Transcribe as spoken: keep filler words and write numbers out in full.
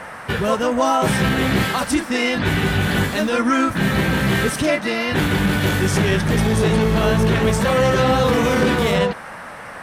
Well, the walls are too thin, and the roof is caved in. This year's Christmas isn't fun, can we start it all over again?